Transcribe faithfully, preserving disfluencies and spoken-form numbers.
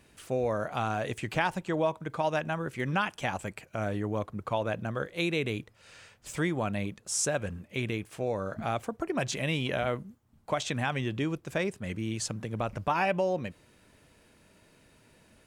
for. Uh, if you're Catholic, you're welcome to call that number. If you're not Catholic, uh, you're welcome to call that number, eight eight eight, three one eight, seven eight eight four, uh, for pretty much any uh, question having to do with the faith, maybe something about the Bible, maybe